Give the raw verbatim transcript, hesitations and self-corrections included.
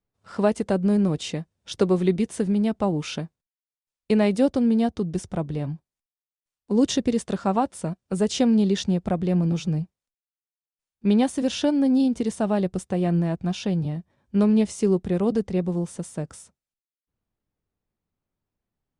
Хватит одной ночи, чтобы влюбиться в меня по уши. И найдет он меня тут без проблем. Лучше перестраховаться, зачем мне лишние проблемы нужны. Меня совершенно не интересовали постоянные отношения, но мне в силу природы требовался секс.